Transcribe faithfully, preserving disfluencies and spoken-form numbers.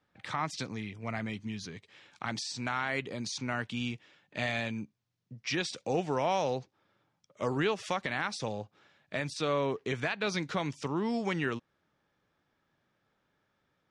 constantly when I make music. I'm snide and snarky and just overall a real fucking asshole. And so if that doesn't come through when you're